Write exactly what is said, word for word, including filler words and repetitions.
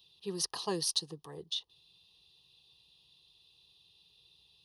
He was close to the bridge.